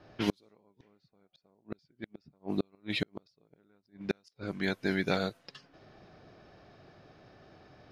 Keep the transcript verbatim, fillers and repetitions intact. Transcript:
گزار آگاه صاحب سهام رسیدیم به سهامدارانی که به مسائل از این دست اهمیت نمیدهند.